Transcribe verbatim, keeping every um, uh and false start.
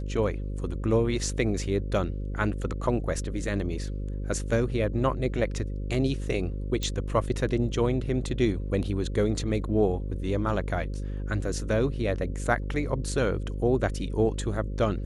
joy for the glorious things he had done, and for the conquest of his enemies, as though he had not neglected anything which the prophet had enjoined him to do when he was going to make war with the Amalekites, and as though he had exactly observed all that he ought to have done.